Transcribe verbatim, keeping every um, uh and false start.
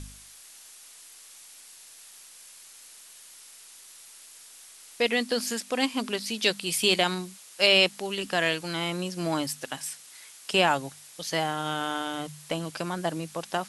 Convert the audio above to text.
Pero entonces, por ejemplo, si yo quisiera mm, eh, publicar alguna de mis muestras, ¿qué hago? O sea, tengo que mandar mi portafolio